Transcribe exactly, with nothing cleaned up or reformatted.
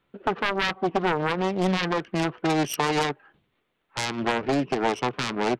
اتفاق وقتی که به عنوان این حالت میفته شاید همراهی که قشنگ همراهی